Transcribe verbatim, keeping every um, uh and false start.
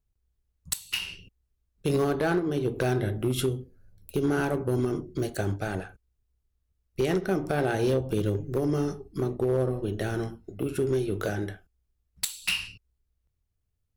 Pingo dano me Uganda ducu gimaro boma me Kampala. Pien Kampala aye obedo boma ma guro wi dano ducu me Uganda.